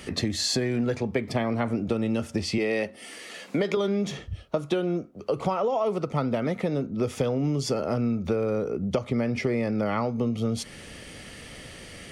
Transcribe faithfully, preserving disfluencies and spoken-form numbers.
Too soon. Little Big Town haven't done enough this year. Midland have done quite a lot over the pandemic, and the films and the documentary and their albums and